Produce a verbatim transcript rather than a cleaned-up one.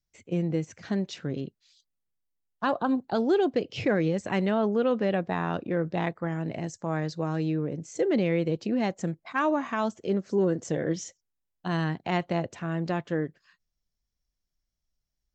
in this country. I, I'm a little bit curious. I know a little bit about your background as far as while you were in seminary, that you had some powerhouse influencers uh, at that time. Doctor